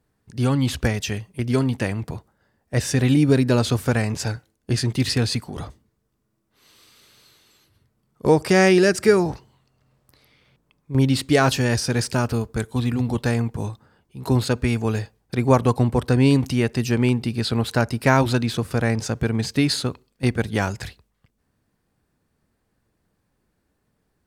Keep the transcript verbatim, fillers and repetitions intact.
di ogni specie e di ogni tempo, essere liberi dalla sofferenza e sentirsi al sicuro. Ok, let's go! Mi dispiace essere stato per così lungo tempo inconsapevole riguardo a comportamenti e atteggiamenti che sono stati causa di sofferenza per me stesso e per gli altri.